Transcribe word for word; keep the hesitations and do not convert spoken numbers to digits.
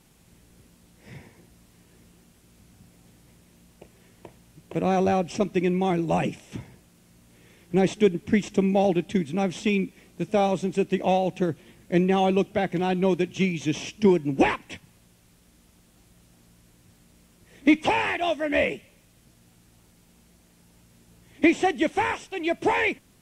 But I allowed something in my life. And I stood and preached to multitudes, and I've seen the thousands at the altar, and now I look back and I know that Jesus stood and wept. He cried over me. He said, you fast and you pray,